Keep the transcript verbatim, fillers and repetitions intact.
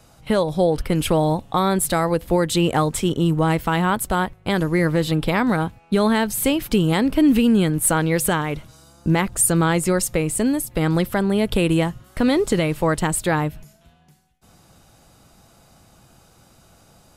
Hill Hold Control, OnStar with four G L T E Wi-Fi hotspot, and a rear vision camera, you'll have safety and convenience on your side. Maximize your space in this family-friendly Acadia. Come in today for a test drive.